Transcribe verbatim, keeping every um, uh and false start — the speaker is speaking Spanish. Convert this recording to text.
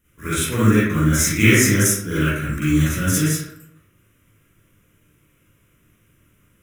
Responde con las iglesias de la campiña francesa.